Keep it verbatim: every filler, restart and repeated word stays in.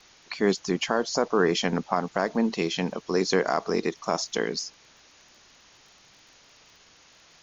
occurs through charge separation upon fragmentation of laser ablated clusters.